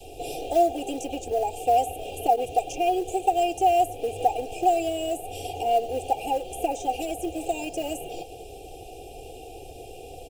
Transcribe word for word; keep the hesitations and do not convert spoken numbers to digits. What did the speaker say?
All with individual offers, so we've got training providers, we've got employers, um, we've got ho- social housing providers.